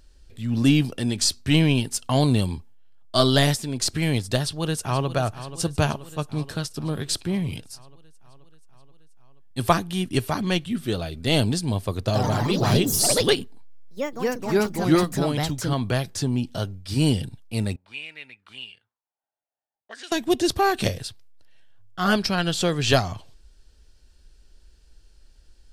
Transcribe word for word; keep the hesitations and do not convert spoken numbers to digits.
You leave an experience on them, a lasting experience. That's what it's all about. It's about fucking customer experience. If I give, if I make you feel like, damn, this motherfucker thought about me while he was asleep, you're going, you're, to, you're going, you're to, going come to come back to me again and again and again. Or just like with this podcast, I'm trying to service y'all.